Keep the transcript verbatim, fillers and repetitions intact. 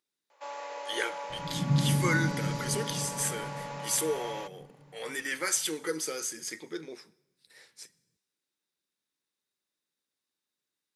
Il y a qui, qui volent, t'as l'impression qu'ils s- ils sont en, en élévation comme ça, c'est c'est complètement fou. C'est-